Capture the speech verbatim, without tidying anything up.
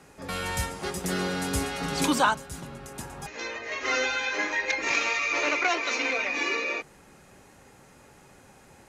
Scusate. Sono pronto, signore.